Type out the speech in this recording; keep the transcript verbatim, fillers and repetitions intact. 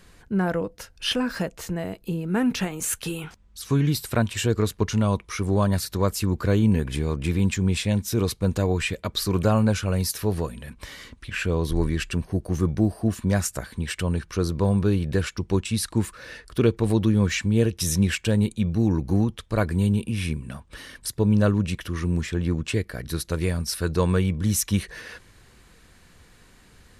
Naród szlachetny i męczeński. Swój list Franciszek rozpoczyna od przywołania sytuacji Ukrainy, gdzie od dziewięciu miesięcy rozpętało się absurdalne szaleństwo wojny. Pisze o złowieszczym huku wybuchów, miastach niszczonych przez bomby i deszczu pocisków, które powodują śmierć, zniszczenie i ból, głód, pragnienie i zimno. Wspomina ludzi, którzy musieli uciekać, zostawiając swe domy i bliskich.